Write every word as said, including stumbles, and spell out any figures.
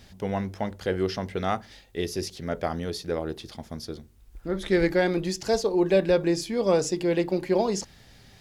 un peu moins de points que prévu au championnat. Et c'est ce qui m'a permis aussi d'avoir le titre en fin de saison. Oui, parce qu'il y avait quand même du stress au-delà de la blessure. C'est que les concurrents, ils